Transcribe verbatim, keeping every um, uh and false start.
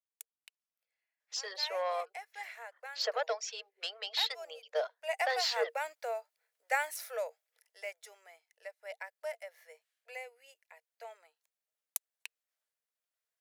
是说什么东西明明是你的，但是